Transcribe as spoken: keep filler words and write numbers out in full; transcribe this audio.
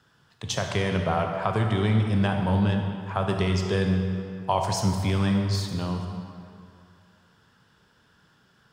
to check in about how they're doing in that moment, how the day's been, offer some feelings, you know,